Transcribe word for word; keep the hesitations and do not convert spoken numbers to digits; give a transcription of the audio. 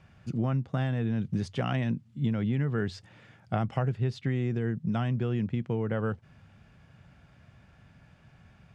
one planet in this giant, you know, universe, uh, part of history. There are nine billion people or whatever.